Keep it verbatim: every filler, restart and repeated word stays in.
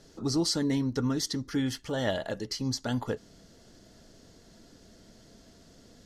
He was also named the Most Improved Player at the team's banquet.